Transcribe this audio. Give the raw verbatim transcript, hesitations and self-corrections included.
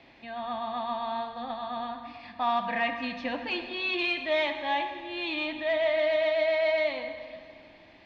А братічок їде та їде.